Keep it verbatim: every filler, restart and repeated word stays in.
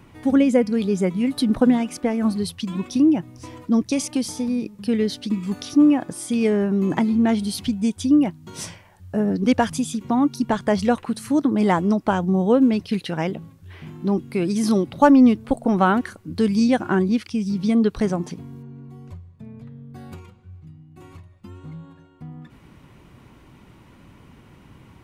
Pour les ados et les adultes, une première expérience de speedbooking. Donc, qu'est-ce que c'est que le speedbooking ? C'est euh, à l'image du speed dating, euh, des participants qui partagent leur coup de foudre, mais là, non pas amoureux, mais culturel. Donc, euh, ils ont trois minutes pour convaincre de lire un livre qu'ils viennent de présenter.